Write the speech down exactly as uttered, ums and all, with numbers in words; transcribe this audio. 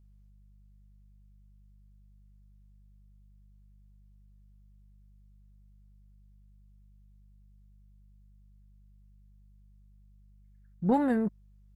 Bu mümkün.